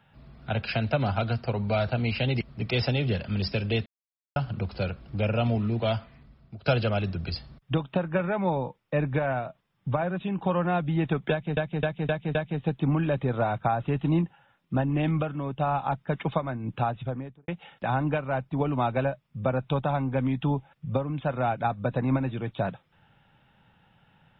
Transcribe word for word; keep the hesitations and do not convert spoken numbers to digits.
harka shantama haga torbaatamii shanii diqqeessaniif jedha ministeer deetaa Dr. Garramuu Luuqaa Muktaar Jamaalitti dubbise. Dr. Garramoo erga vaayirasiin koronaa biyya Itoophiyaa keessatti mul'ate irraa kaaseetiniin manneen barnootaa akka cufaman taasifamee ture hanga irraatti walumaa gala barattoota hangamiitu barumsa irraa dhaabbatanii mana jiru jechaadha.